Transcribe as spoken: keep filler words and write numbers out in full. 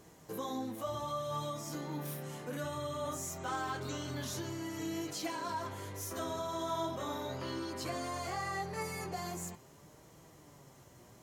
Wąwozów rozpadlin życia, z Tobą idziemy bez